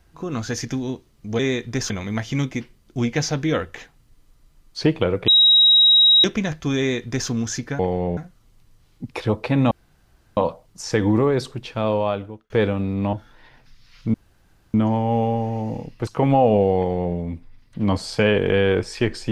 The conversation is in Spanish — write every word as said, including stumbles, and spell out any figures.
No sé si tú... De, de eso no, me imagino que ubicas a Björk. Sí, claro que... ¿Qué opinas tú de, de su música? O... Creo que no. no. Seguro he escuchado algo, pero no. No, pues como, no sé eh, si existe.